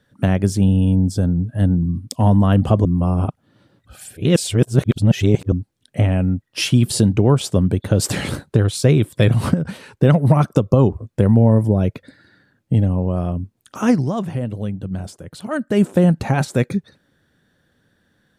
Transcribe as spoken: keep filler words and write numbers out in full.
magazines and, and online public and chiefs endorse them because they're they're safe. They don't they don't rock the boat. They're more of like, you know, um, I love handling domestics. Aren't they fantastic?